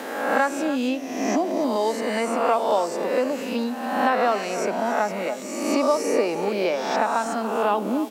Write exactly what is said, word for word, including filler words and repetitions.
para se ir junto conosco nesse propósito, pelo fim da violência contra as mulheres. Se você, mulher, está passando por algum